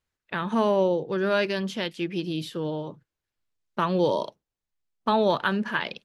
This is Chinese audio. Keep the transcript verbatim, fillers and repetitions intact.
然后我就会跟 ChatGPT 说，帮我帮我安排